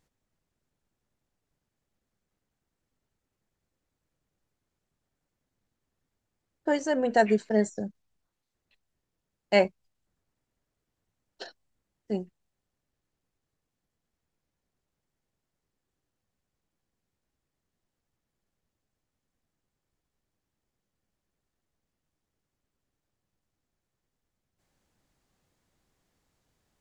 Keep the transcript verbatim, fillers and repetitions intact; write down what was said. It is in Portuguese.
Pois é, muita diferença. É, sim.